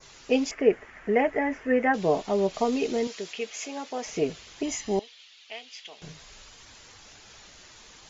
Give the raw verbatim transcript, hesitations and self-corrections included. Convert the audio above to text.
In script, let us redouble our commitment to keep Singapore safe, peaceful, and strong.